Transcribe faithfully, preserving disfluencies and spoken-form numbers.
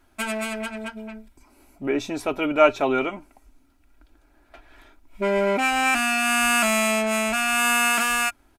Beşinci satırı bir daha çalıyorum.